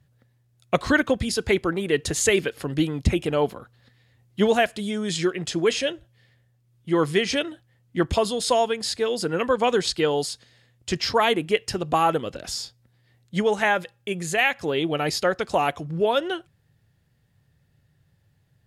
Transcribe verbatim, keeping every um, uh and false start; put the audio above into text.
a critical piece of paper needed to save it from being taken over. You will have to use your intuition, your vision, your puzzle-solving skills, and a number of other skills to try to get to the bottom of this. You will have exactly, when I start the clock, one